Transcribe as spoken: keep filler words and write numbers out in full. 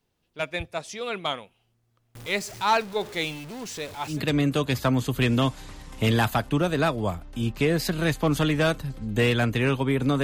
La tentación, hermano, es algo que induce a... Incremento que estamos sufriendo en la factura del agua y que es responsabilidad del anterior gobierno de